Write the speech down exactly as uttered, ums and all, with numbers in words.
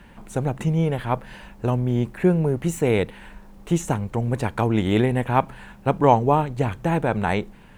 สำหรับที่นี่นะครับเรามีเครื่องมือพิเศษที่สั่งตรงมาจากเกาหลีเลยนะครับรับรองว่าอยากได้แบบไหน